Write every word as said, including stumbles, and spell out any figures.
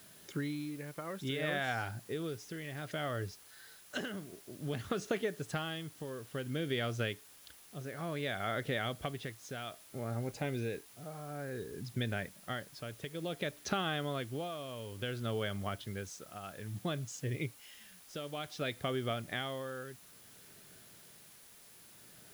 three and a half hours. Three yeah, hours? It was three and a half hours. When I was looking at the time for for the movie, I was like, I was like, oh yeah, okay, I'll probably check this out. Well, what time is it? Uh, it's midnight. All right, so I take a look at the time. I'm like, whoa, there's no way I'm watching this uh, in one sitting. So I watched like probably about an hour.